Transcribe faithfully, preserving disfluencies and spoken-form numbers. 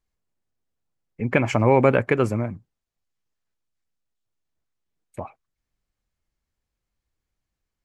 يمكن عشان هو بدأ كده زمان. صح.